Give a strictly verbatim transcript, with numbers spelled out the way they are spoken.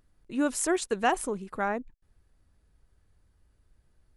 "You have searched the vessel," he cried.